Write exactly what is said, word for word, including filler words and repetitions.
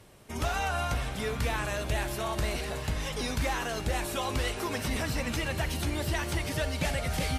You gotta bet on me. You gotta bet on me. 꿈인지 현실인지는 딱히 중요치 않지. 그저 네가 내게